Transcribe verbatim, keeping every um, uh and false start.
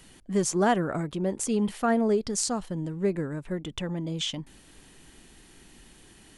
This latter argument seemed finally to soften the rigor of her determination.